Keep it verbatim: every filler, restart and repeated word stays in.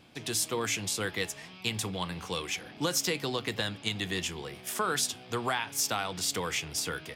distortion circuits into one enclosure. Let's take a look at them individually. First, the rat-style distortion circuit.